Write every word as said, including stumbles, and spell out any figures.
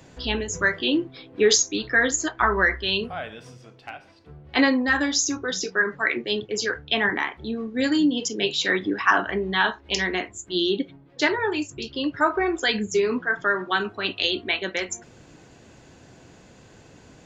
Cam is working. Your speakers are working. Hi, this is a test. And another super, super important thing is your internet. You really need to make sure you have enough internet speed. Generally speaking, programs like Zoom prefer one point eight megabits